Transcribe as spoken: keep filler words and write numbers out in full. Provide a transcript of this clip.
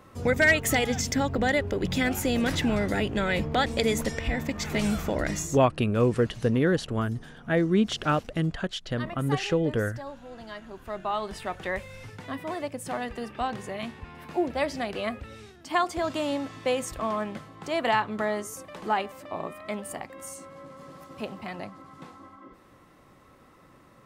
We're very excited to talk about it, but we can't say much more right now, but it is the perfect thing for us. Walking over to the nearest one, I reached up and touched him on the shoulder. I'm still holding out hope for a bottle disruptor. Now, if only they could sort out those bugs, eh? Oh, there's an idea. Telltale game based on David Attenborough's Life of Insects. Patent pending.